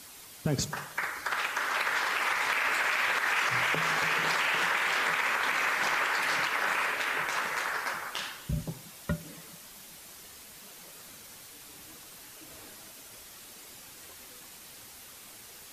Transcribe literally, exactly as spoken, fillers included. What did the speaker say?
Thanks.